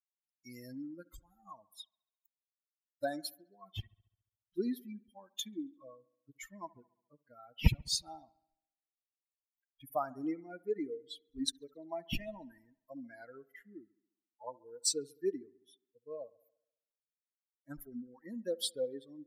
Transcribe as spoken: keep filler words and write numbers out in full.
in the clouds. Thanks for watching. Please view part two of The Trumpet of God Shall Sound. To find any of my videos, please click on my channel name, A Matter of Truth, or where it says videos above. And for more in-depth studies on